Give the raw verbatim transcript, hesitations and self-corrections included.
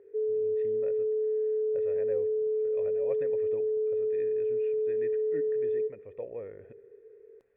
i en time. Altså, altså han er jo, og han er også nem at forstå. Altså det, jeg synes, det er lidt ynk, hvis ikke man forstår, øh,